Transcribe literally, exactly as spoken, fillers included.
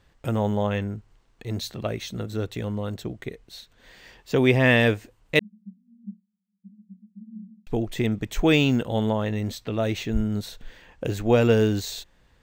an online installation of Xerte Online toolkits. So we have built in between online installations, as well as